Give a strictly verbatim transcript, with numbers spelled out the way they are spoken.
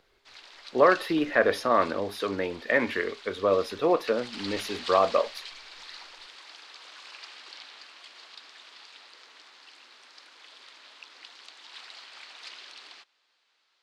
Lortie had a son also named Andrew, as well as a daughter, Missus Broadbelt.